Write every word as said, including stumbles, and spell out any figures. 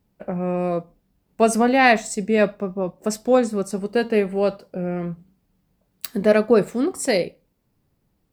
э, позволяешь себе п- п- воспользоваться вот этой вот э, дорогой функцией,